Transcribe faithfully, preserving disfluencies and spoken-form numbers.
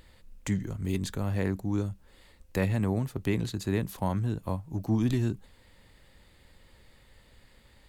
dyr, mennesker og halvguder, da have nogen forbindelse til den fromhed og ugudelighed.